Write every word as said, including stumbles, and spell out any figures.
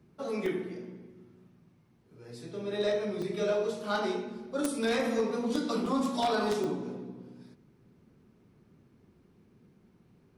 Phone gift किया। वैसे तो मेरे लाइफ में म्यूजिक के अलावा कुछ था नहीं, पर उस नए फोन पे मुझे अननोन कॉल आने शुरू हुए।